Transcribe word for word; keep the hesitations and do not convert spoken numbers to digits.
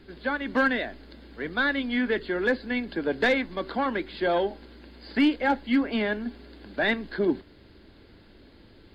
This is Johnny Burnett, reminding you that you're listening to the Dave McCormick Show, C F U N, Vancouver.